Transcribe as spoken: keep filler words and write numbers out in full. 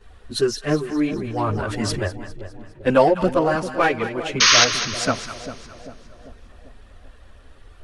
as every one of his men, and all but the last wagon which he drives himself.